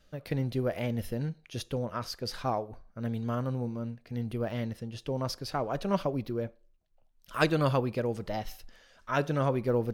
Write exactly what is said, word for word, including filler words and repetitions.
can endure anything, just don't ask us how. And I mean, man and woman can endure anything, just don't ask us how. I don't know how we do it. I don't know how we get over death. I don't know how we get over